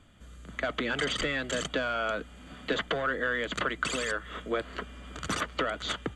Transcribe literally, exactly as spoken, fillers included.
Copy. Understand that uh, this border area is pretty clear with threats.